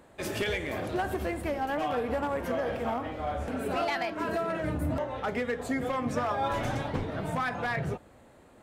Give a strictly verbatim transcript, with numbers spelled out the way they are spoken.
It's killing it. Lots of things going on everywhere. You don't know where to look, you know. We love it. I give it two thumbs up and five bags.